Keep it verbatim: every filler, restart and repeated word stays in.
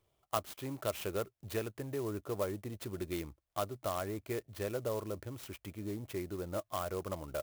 Upstream കർഷകർ ജലത്തിന്റെ ഒഴുക്ക് വഴിതിരിച്ചുവിടുകയും അത് താഴേക്ക് ജലദൗർലഭ്യം സൃഷ്ടിക്കുകയും ചെയ്തുവെന്ന് ആരോപണമുണ്ട്.